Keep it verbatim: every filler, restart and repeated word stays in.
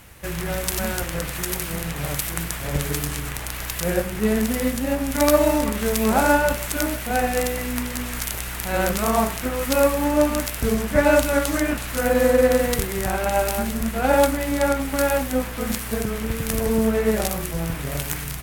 Young man refusing not to pay. Indian gold you'll have to pay. And off to the woods together we'll stray. And every young man you consider me away on my